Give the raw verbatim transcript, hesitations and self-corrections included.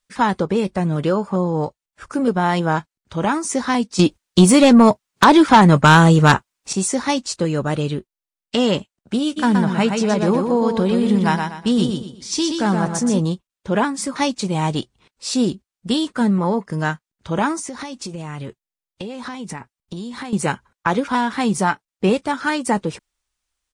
ファとベータの両方を含む場合はトランス配置、いずれもアルファの場合はシス配置と呼ばれる。A、B 間の配置は両方を取り得るが B、C 間は常にトランス配置であり C、D 間も多くがトランス配置である。A 配座、E 配座、アルファ配座、ベータ配座と